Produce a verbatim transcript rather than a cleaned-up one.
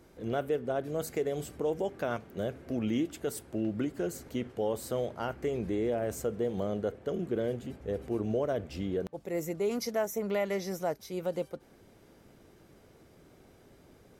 Na verdade, nós queremos provocar, né, políticas públicas que possam atender a essa demanda tão grande é, por moradia. O presidente da Assembleia Legislativa, deputado